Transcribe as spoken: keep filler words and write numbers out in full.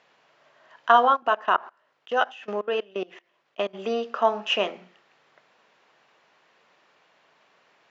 Awang Bakar, George Murray Leith, and Lee Kong Chian.